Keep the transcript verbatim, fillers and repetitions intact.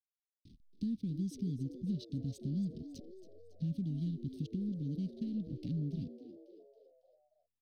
Därför har vi skrivit Värsta bästa livet. Här får du hjälp att förstå både dig själv och andra.